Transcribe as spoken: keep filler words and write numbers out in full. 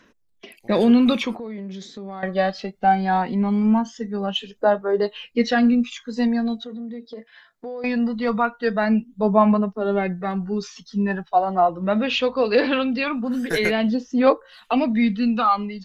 Ya Onu çok onun da çok özledim. oyuncusu var gerçekten ya. İnanılmaz seviyorlar çocuklar böyle. Geçen gün küçük kuzenim yanına oturdum, diyor ki bu oyunda diyor, bak diyor, ben babam bana para verdi, ben bu skinleri falan aldım. Ben böyle şok oluyorum diyorum, bunun bir eğlencesi yok ama büyüdüğünde anlayacak.